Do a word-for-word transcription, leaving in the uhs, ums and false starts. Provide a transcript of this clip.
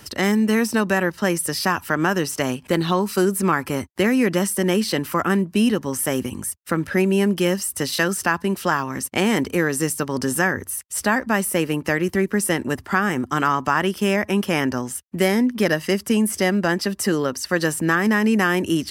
And there's no better place to shop for Mother's Day than Whole Foods Market. They're your destination for unbeatable savings, from premium gifts to show-stopping flowers and irresistible desserts. Start by saving thirty-three percent with Prime on all body care and candles. Then get a fifteen-stem bunch of tulips for just nine ninety-nine each